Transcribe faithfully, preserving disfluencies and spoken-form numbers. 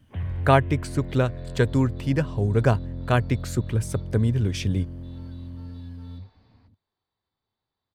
ꯀꯥꯔꯇꯤꯛ ꯁꯨꯛꯂ ꯆꯇꯨꯔꯊꯤꯗ ꯍꯧꯔꯒ ꯀꯥꯔꯇꯤꯛ ꯁꯨꯛꯂ ꯁꯞꯇꯃꯤꯗ ꯂꯣꯏꯁꯤꯜꯂꯤ꯫